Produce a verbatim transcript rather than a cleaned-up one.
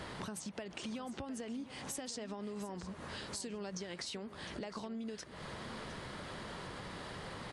Principal client, Panzani s'achève en novembre. Selon la direction, la grande minorité